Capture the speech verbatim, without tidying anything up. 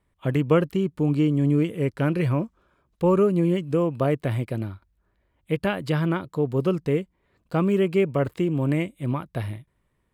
ᱟᱹᱰᱤ ᱵᱟᱹᱲᱛᱤ ᱯᱩᱸᱜᱤ ᱧᱩᱧᱩᱭᱤᱡ ᱮ ᱠᱟᱱ ᱨᱮᱦᱚᱸ ᱯᱟᱹᱣᱨᱟᱹ ᱧᱩᱧᱩᱭᱤᱡ ᱫᱚ ᱵᱟᱭ ᱛᱟᱦᱮᱸ ᱠᱟᱱᱟ ᱾ ᱮᱴᱟᱜ ᱡᱟᱦᱟᱸᱱᱟᱜ ᱠᱚ ᱵᱚᱫᱚᱞ ᱛᱮ ᱠᱟᱹᱢᱤ ᱨᱮᱜᱮ ᱵᱟᱹᱲᱛᱤ ᱢᱚᱱᱮᱭ ᱮᱢᱟᱜ ᱛᱟᱦᱮᱸ ᱾